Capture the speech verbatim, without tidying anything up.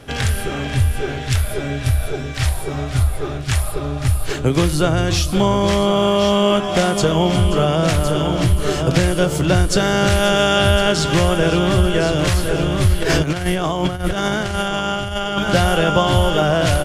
گذشت مدت عمرم به غفلت از گل رویت، نیامدم در باغت.